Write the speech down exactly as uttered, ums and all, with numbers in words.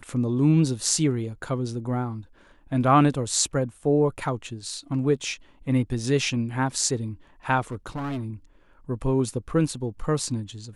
from the looms of Syria covers the ground, and on it are spread four couches, on which, in a position half sitting, half reclining, repose the principal personages of